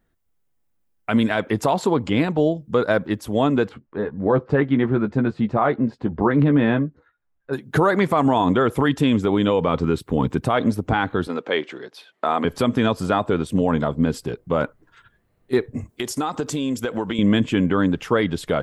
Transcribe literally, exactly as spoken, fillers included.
I mean, it's also a gamble, but it's one that's worth taking if you're the Tennessee Titans to bring him in. Correct me if I'm wrong. There are three teams that we know about to this point: the Titans, the Packers, and the Patriots. Um, if something else is out there this morning, I've missed it. But it it's not the teams that were being mentioned during the trade discussion.